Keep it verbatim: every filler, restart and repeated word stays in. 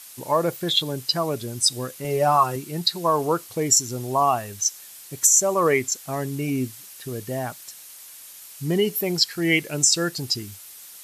artificial intelligence, or A I, into our workplaces and lives accelerates our need to adapt. Many things create uncertainty.